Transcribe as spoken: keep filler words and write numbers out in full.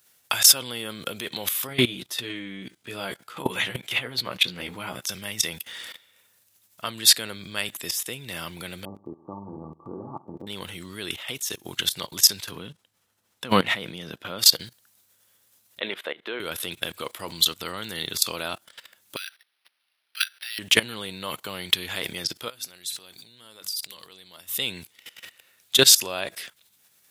I suddenly am a bit more free to be like, cool, they don't care as much as me. Wow, that's amazing. I'm just going to make this thing now. I'm going to make this song and put it out. And anyone who really hates it will just not listen to it. They won't hate me as a person. And if they do, I think they've got problems of their own they need to sort out. But, but they're generally not going to hate me as a person. They're just like, no, that's not really my thing. Just like